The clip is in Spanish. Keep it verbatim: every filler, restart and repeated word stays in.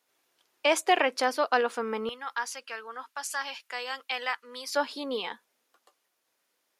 Este rechazo a lo femenino hace que algunos pasajes caigan en la misoginia.